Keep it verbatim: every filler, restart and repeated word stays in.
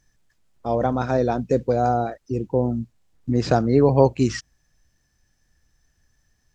ahora más adelante pueda ir con mis amigos o quizás